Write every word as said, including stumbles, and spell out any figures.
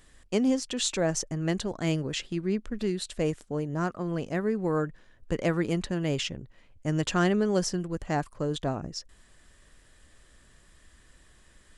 In his distress and mental anguish he reproduced faithfully not only every word, but every intonation, and the Chinaman listened with half-closed eyes.